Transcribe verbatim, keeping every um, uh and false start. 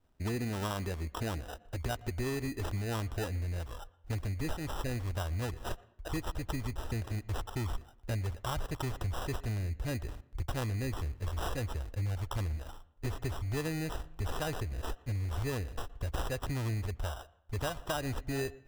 waiting around every corner. Adaptability is more important than ever. When conditions change without notice, quick strategic thinking is crucial, and with obstacles consistently impending, determination is essential in overcoming them. It's this willingness, decisiveness, and resilience that sets Marines apart. Without fighting spirit,